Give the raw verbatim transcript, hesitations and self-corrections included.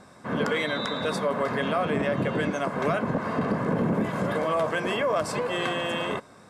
Le peguen el puntazo para cualquier lado, la idea es que aprendan a jugar como lo aprendí yo, así que